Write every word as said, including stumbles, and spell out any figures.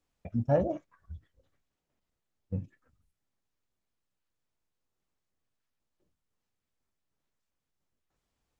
Cảm thấy